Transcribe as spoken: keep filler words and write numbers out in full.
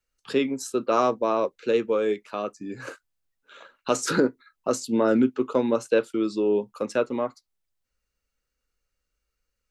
prägendste da war Playboi Carti. Hast du, hast du mal mitbekommen, was der für so Konzerte macht?